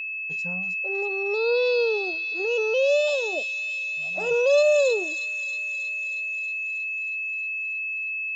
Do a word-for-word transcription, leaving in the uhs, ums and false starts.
अच्छा mini mini mini